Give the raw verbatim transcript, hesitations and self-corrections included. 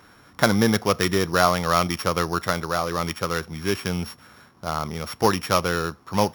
kind of mimic what they did, rallying around each other. We're trying to rally around each other as musicians, um, you know, support each other, promote